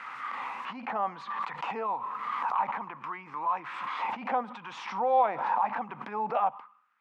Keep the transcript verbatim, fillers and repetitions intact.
He comes to kill. I come to breathe life. He comes to destroy. I come to build up.